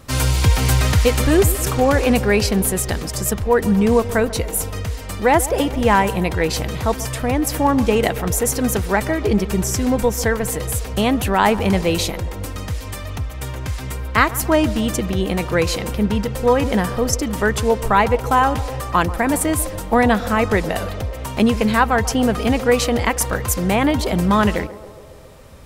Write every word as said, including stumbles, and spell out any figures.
It boosts core integration systems to support new approaches. REST A P I integration helps transform data from systems of record into consumable services and drive innovation. Axway B two B integration can be deployed in a hosted virtual private cloud, on-premises, or in a hybrid mode, and you can have our team of integration experts manage and monitor